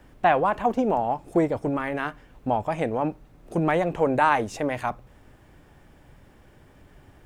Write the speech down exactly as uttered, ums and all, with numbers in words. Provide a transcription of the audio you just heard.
แต่ว่าเท่าที่หมอคุยกับคุณไม้นะหมอก็เห็นว่าคุณไม้ยังทนได้ใช่ไหมครับ